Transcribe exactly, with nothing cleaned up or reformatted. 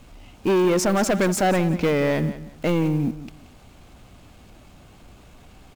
Y eso me hace pensar en que en,